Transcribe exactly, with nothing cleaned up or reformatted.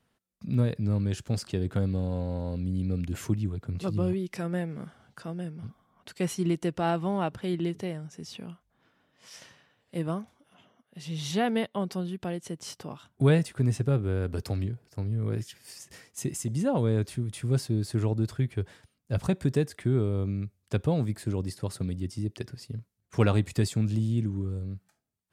Ouais, non, mais je pense qu'il y avait quand même un minimum de folie, ouais, comme tu bah dis. Bah oui, quand même, quand même. En tout cas, s'il l'était pas avant, après il l'était, hein, c'est sûr. Eh ben, j'ai jamais entendu parler de cette histoire. Ouais, tu connaissais pas, bah, bah tant mieux, tant mieux. Ouais. C'est, c'est bizarre, ouais. Tu, tu vois ce, ce genre de truc. Après, peut-être que euh, t'as pas envie que ce genre d'histoire soit médiatisée, peut-être aussi. Pour la réputation de l'île ou. Euh...